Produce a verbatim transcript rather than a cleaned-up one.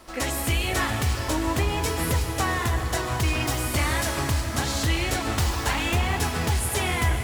Красиво увидимся в парке, пересяду в машину, поеду по сердцу.